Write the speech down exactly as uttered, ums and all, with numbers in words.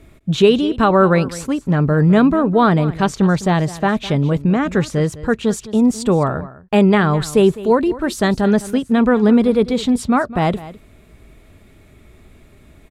J D Power ranks Sleep Number number one in customer satisfaction with mattresses purchased in-store. And now save forty percent on the Sleep Number limited edition smart bed